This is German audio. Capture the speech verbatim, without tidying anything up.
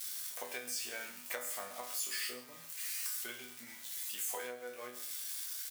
potenziellen Gaffern abzuschirmen, bildeten die Feuerwehrleute